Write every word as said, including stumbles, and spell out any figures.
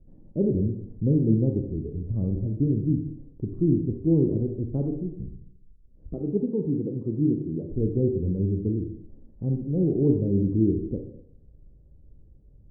Evidence, mainly negative in kind, has been adduced to prove the story of it a fabrication. But the difficulties of incredulity appear greater than those of belief, and no ordinary degree of skepticism